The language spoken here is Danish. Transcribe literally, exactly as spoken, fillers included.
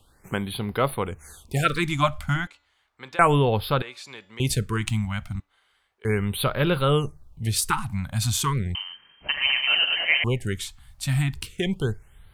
man ligesom gør for det. Det har et rigtig godt perk, men derudover så er det ikke sådan et meta-breaking weapon. Øhm, så allerede ved starten af sæsonen, Redrix til at have et kæmpe